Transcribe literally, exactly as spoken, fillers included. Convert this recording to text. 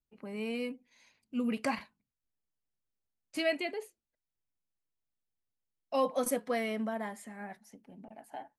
puede lubricar. ¿Sí me entiendes? O, o se puede embarazar, se puede embarazar.